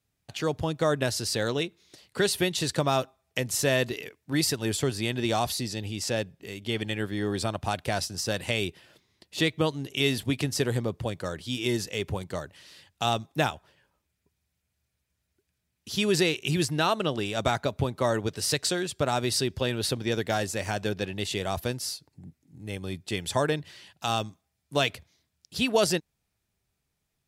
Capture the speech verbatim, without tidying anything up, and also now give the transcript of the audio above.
natural point guard necessarily. Chris Finch has come out and said recently, it was towards the end of the offseason, he said, he gave an interview or he was on a podcast and said, hey, Shake Milton is, we consider him a point guard. He is a point guard. Um, now, he was a he was nominally a backup point guard with the Sixers, but obviously playing with some of the other guys they had there that initiate offense, namely James Harden. Um, like, he wasn't